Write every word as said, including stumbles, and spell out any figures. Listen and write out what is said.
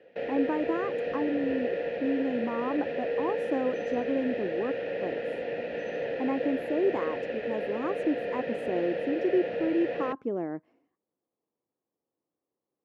And by that, I mean being a mom, but also juggling the workplace. And I can say that because last week's episode seemed to be pretty popular.